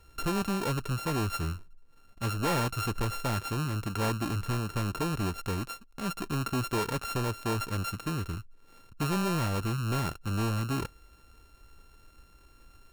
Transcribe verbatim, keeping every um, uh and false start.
polity of a confederacy, as well to suppress faction and to guard the internal tranquility of states as to increase their external force and security, is in reality not a new idea.